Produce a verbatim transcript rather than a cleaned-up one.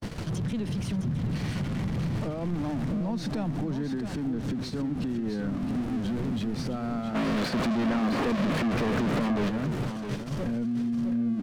Parti pris de fiction. Euh, non, non c'était un projet de film de fiction qui... Euh, j'ai ça, cette idée-là en tête depuis quelques temps déjà. Euh,